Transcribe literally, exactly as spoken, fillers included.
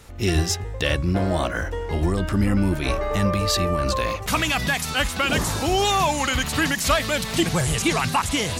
is Dead in the Water, a world premiere movie, N B C Wednesday. Coming up next, X-Men explode in extreme excitement. Keep it where it is, here on Fox Kids.